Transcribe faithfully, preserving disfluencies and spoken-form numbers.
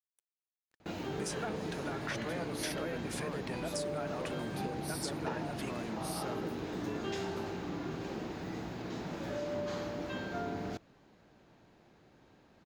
Bislang unterlagen Steuern und Steuergefälle der nationalen Autonomie und nationalen Erwägungen.